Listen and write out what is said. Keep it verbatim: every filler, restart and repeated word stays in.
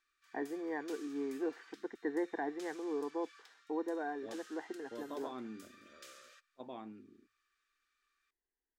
عايزين يعملوا يبقوا في شباك التذاكر، عايزين يعملوا ايرادات. هو ده بقى الهدف الوحيد من الافلام دلوقتي. طبعا طبعا